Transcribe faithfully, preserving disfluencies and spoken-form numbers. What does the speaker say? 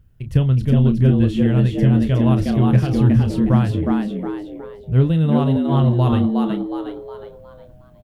I think Tillman's going to look good this year, and I think Tillman's got a lot of skill guys that are going to surprise you. They're leaning a lot on a lot of